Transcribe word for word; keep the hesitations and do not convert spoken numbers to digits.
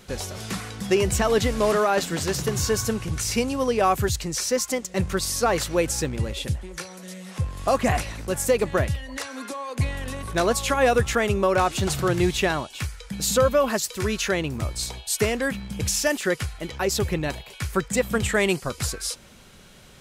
system. The intelligent motorized resistance system continually offers consistent and precise weight simulation. Okay, let's take a break. Now let's try other training mode options for a new challenge. The Servo has three training modes: standard, eccentric, and isokinetic, for different training purposes.